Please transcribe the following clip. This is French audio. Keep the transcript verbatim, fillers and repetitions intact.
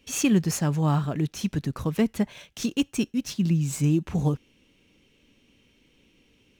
Difficile de savoir le type de crevette qui était utilisé pour